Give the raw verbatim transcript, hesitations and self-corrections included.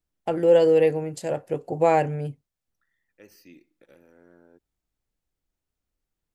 allora dovrei cominciare a preoccuparmi. Eh sì, eh,